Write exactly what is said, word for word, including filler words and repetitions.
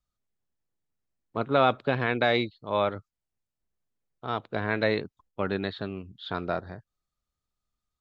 मतलब आपका हैंड आई और हाँ, आपका हैंड आई कोऑर्डिनेशन शानदार है।